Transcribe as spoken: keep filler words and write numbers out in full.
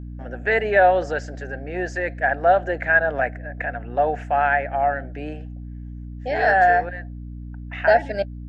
of the videos, listen to the music. I love the kind of like kind of lo-fi R and B feel yeah, to it. How definitely.